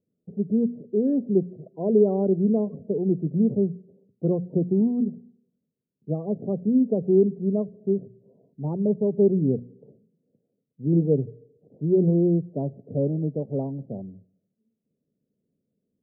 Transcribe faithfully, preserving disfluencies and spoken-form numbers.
Es vergeht öflich alle Jahre Weihnachten um die gleiche Prozedur. Ja, es kann sein, dass ihr die Weihnachtsgeschichte manchmal so berührt, weil wir das Gefühl haben, das kennen wir doch langsam.